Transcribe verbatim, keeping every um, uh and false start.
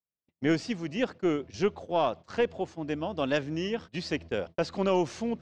mais aussi vous dire que je crois très profondément dans l'avenir du secteur. Parce qu'on a au fond